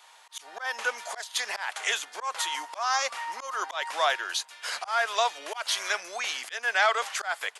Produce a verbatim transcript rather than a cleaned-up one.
Random Question Hat is brought to you by motorbike riders. I love watching them weave in and out of traffic.